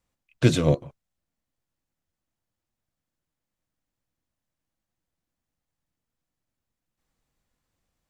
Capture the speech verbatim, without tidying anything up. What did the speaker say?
그죠.